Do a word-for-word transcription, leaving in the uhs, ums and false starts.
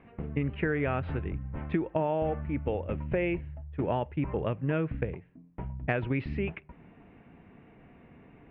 in curiosity to all people of faith, to all people of no faith, as we seek